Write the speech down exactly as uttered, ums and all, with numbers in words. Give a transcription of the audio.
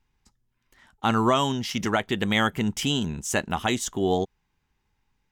On her own, she directed American Teen, set in a high school.